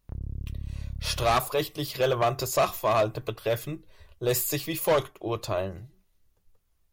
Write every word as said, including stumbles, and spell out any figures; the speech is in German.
Strafrechtlich relevante Sachverhalte betreffend lässt sich wie folgt urteilen.